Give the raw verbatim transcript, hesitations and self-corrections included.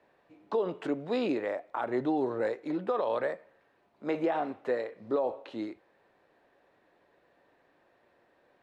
contribuire a ridurre il dolore mediante blocchi